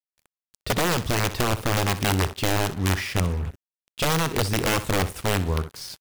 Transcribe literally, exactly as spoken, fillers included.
Today I'm playing a telephone interview with Janet Ruchon. Janet is the author of three works: